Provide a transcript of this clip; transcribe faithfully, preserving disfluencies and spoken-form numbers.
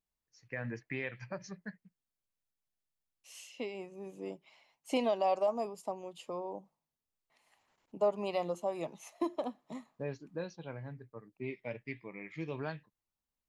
se quedan despiertas. Sí, sí, sí. Sí, no, la verdad me gusta mucho dormir en los aviones. Debe, debe ser relajante por ti, para ti por el ruido blanco.